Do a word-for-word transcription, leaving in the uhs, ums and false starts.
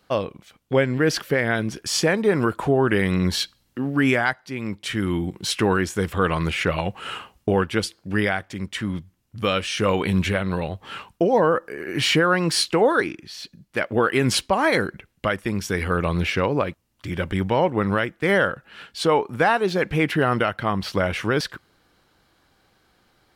love when Risk fans send in recordings reacting to stories they've heard on the show, or just reacting to the show in general, or sharing stories that were inspired by things they heard on the show, like D W Baldwin right there. So that is at patreon.com slash risk.